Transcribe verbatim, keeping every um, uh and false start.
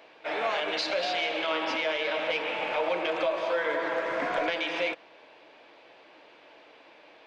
And especially in ninety-eight, I think I wouldn't have got through many things.